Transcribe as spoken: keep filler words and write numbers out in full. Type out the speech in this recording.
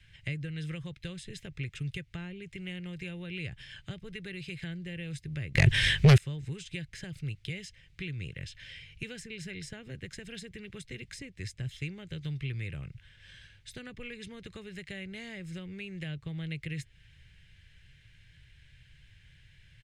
Έντονες βροχοπτώσεις θα πλήξουν και πάλι τη Νέα Νότια Ουαλία από την περιοχή Χάντερ έως την Μπέγκα, με φόβους για ξαφνικές πλημμύρες. Η Βασίλισσα Ελισάβετ εξέφρασε την υποστήριξή της στα θύματα των πλημμυρών. Στον απολογισμό του κόβιντ δεκαεννέα, εβδομήντα ακόμα νεκροί